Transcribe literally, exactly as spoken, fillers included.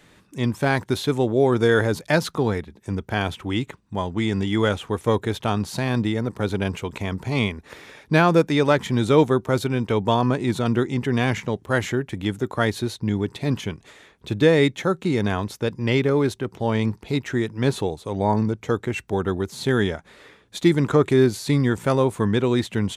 In fact, the civil war there has escalated in the past week, while we in the U S were focused on Sandy and the presidential campaign. Now that the election is over, President Obama is under international pressure to give the crisis new attention. Today, Turkey announced that NATO is deploying Patriot missiles along the Turkish border with Syria. Stephen Cook is Senior Fellow for Middle Eastern